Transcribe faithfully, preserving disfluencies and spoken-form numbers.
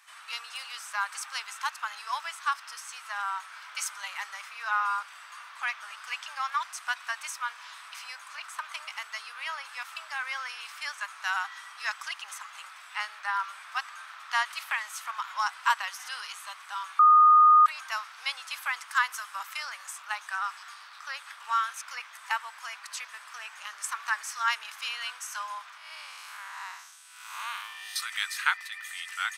When you use the display with touch button, you always have to see the display and if you are correctly clicking or not. But uh, this one, if you click something and uh, you really, your finger really feels that uh, you are clicking something. And um, what the difference from what others do is that um, create uh, many different kinds of uh, feelings, like uh, click once, click, double click, triple click, and sometimes slimy feelings. So also gets haptic feedback.